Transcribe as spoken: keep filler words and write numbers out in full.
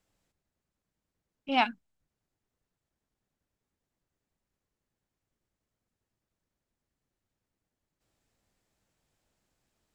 Thế à?